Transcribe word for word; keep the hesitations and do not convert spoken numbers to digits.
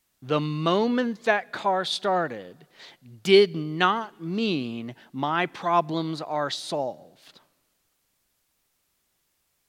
the moment that car started did not mean my problems are solved.